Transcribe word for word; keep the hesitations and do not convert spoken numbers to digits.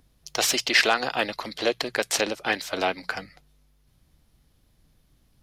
dass sich die Schlange eine komplette Gazelle einverleiben kann.